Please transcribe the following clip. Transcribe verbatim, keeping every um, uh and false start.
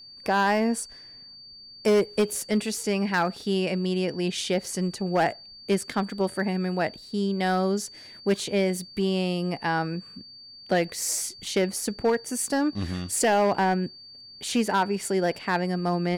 guys, it it's interesting how he immediately shifts into what is comfortable for him and what he knows, which is being um like Shiv's support system. Mm-hmm. So um she's obviously like having a moment